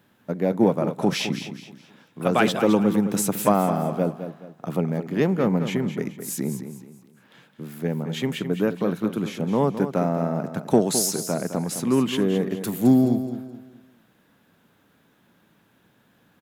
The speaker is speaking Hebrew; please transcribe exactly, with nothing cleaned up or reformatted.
הגעגוע ועל הקושי, ועל זה שאתה לא מבין את השפה, אבל מהגרים גם אנשים ביצים, והם אנשים שבדרך כלל החליטו לשנות את הקורס, את המסלול שהטבו